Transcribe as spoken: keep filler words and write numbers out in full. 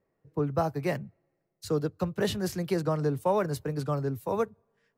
pulled back again. So the compression of this linking has gone a little forward and the spring has gone a little forward.